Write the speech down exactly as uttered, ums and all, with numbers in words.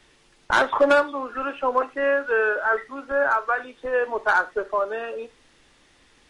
عرض کنم به حضور شما که از روز اولی که متاسفانه این